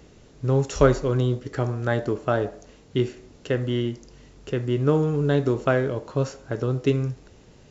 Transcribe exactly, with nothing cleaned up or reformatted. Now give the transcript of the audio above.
no choice only become nine to five. If can be can be no nine to five of course I don't think